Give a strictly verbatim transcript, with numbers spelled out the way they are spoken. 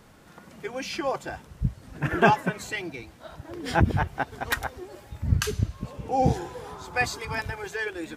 It was shorter, and often singing. Ooh, especially when there was Zulus